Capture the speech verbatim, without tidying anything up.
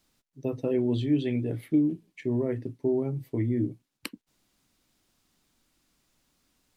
that I was using the flute to write a poem for you.